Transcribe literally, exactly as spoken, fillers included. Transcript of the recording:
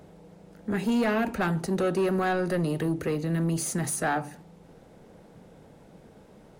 Mae hi a'r plant yn dod i ymweld â ni rhywbryd yn y mis nesaf.